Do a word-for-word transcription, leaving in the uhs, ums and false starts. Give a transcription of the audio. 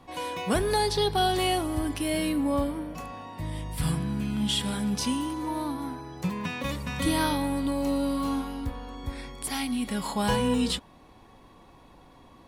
温暖只保留给我，风霜寂寞掉落在你的怀中。